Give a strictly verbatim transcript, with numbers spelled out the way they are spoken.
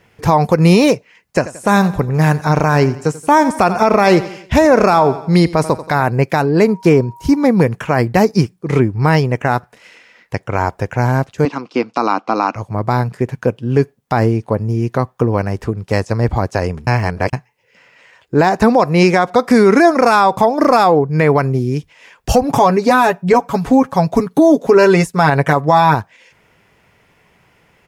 ทองคนนี้จะสร้างผลงานอะไรจะสร้างสรรค์อะไรให้เรามีประสบการณ์ในการเล่นเกมที่ไม่เหมือนใครได้อีกหรือไม่นะครับแต่กราบแต่ครับช่วยทำเกมตลาดตลาดออกมาบ้างคือถ้าเกิดลึกไปกว่านี้ก็กลัวนายทุนแกจะไม่พอใจเหมือนอาหารได้และทั้งหมดนี้ครับก็คือเรื่องราวของเราในวันนี้ผมขออนุญาตยกคำพูดของคุณกู้คุลลิสมานะครับว่า